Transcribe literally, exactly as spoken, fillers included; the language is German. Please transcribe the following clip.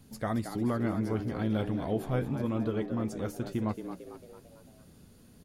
gar nicht so lange an solchen Einleitungen aufhalten, sondern direkt mal ins erste Thema.